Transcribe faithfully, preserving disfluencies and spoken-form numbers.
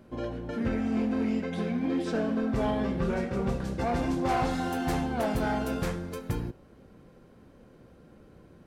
빛이 산다이라고 하루와